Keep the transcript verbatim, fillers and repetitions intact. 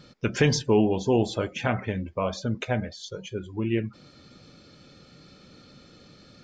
The principle was also championed by some chemists such as William